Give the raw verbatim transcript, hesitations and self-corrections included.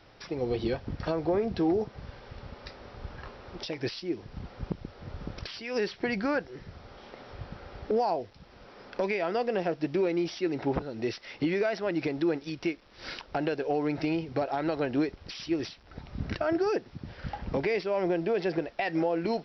thing over here, and I'm going to check the seal. Seal is pretty good. Wow. Okay, I'm not gonna have to do any seal improvements on this. If you guys want, you can do an E-tape under the O-ring thingy, but I'm not gonna do it. Seal is darn good. Okay, so what I'm gonna do is just gonna add more lube